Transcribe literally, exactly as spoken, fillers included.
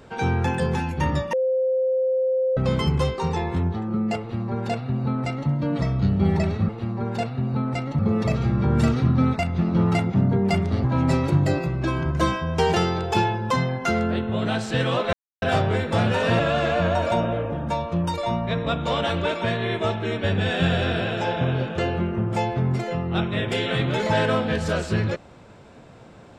Sa